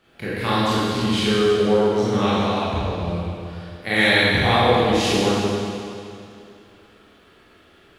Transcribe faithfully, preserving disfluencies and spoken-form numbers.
a concert t-shirt or it was an iPod polo, and probably short.